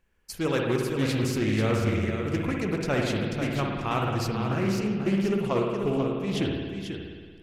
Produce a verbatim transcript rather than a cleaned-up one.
Sphere West Vision C E O here with a quick invitation to become part of this amazing beacon of hope called Vision.